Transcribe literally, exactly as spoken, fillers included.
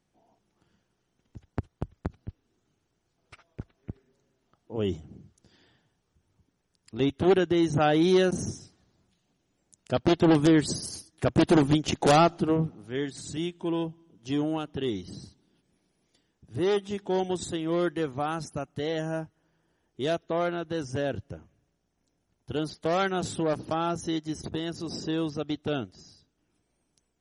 Oi. Leitura de Isaías, capítulo, vers, capítulo vinte e quatro, versículo de um a três. Vede como o Senhor devasta a terra e a torna deserta. Transtorna a sua face e dispensa os seus habitantes.